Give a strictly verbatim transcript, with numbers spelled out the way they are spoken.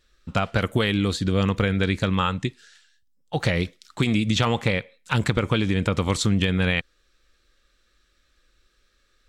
per quello si dovevano prendere i calmanti. Ok, quindi diciamo che anche per quello è diventato forse un genere